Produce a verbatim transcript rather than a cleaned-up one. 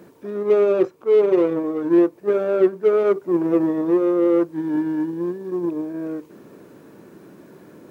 ласкавые пьян, как на родине.